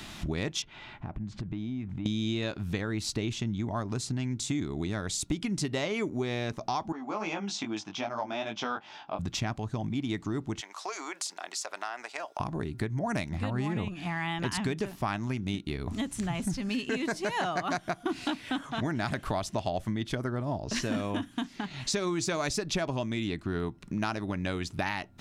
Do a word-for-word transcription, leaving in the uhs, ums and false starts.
which happens to be the very station you are listening to. We are speaking today with Aubrey Williams, who is the general manager of the Chapel Hill Media Group, which includes ninety-seven point nine The Hill. Aubrey, good morning. Good How are morning, you? Good morning, Aaron. It's I'm good to, to finally meet you. It's nice to meet you, too. We're not across the hall from each other at all. So, so, so I said Chapel Hill Media Group. Not everyone knows that